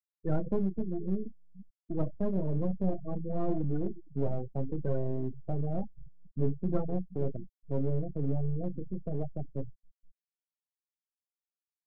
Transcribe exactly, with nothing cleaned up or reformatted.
C'est un peu du coup, pour après, normalement, c'est un mois ou deux, ou en fait, euh, trois mois, mais plus d'avance pour la temps. Normalement, ça vient un mois, c'est tout savoir faire ça.